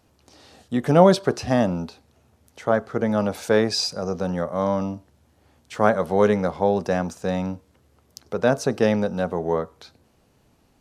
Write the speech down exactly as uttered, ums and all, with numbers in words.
You can always pretend. Try putting on a face other than your own. Try avoiding the whole damn thing. But that's a game that never worked.